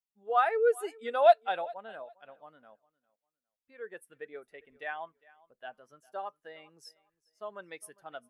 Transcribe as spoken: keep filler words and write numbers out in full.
Why was it? You know what? I don't want to know. I don't want to know. Peter gets the video taken down, but that doesn't stop things. Someone makes a ton of